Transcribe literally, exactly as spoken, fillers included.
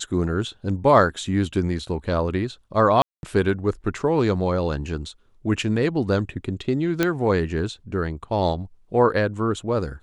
Schooners and barks used in these localities are often fitted with petroleum oil engines, which enable them to continue their voyages during calm or adverse weather.